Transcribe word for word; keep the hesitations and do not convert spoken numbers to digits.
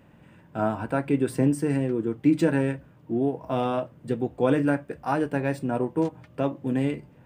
हताके जो सेंसे है, वो जो टीचर है, वो आ, जब वो कॉलेज लाइफ पे आ जाता है गाइस नारुतो, तब उन्हें